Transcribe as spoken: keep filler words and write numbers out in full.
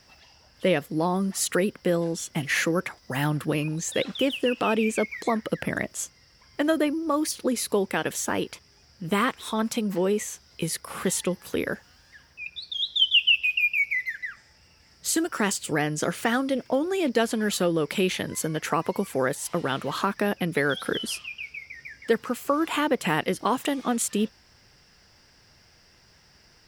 They have long, straight bills and short, round wings that give their bodies a plump appearance. And though they mostly skulk out of sight, that haunting voice is crystal clear. Sumikrast's wrens are found in only a dozen or so locations in the tropical forests around Oaxaca and Veracruz. Their preferred habitat is often on steep